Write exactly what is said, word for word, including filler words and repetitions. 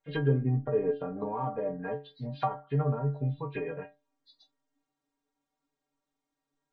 Il vice dell'impresa, Noah Bennett, infatti non ha alcun potere.